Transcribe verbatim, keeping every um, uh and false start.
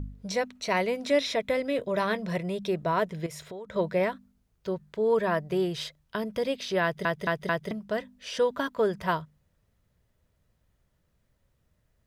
जब challenger shuttle में उड़ान भरने के बाद विस्फोट हो गया तो पूरा देश अंतरिक्ष यात्री पर शोकाकुल था।